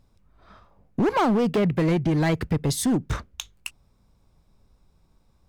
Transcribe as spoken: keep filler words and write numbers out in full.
Woman wey get belle dey like pepper soup.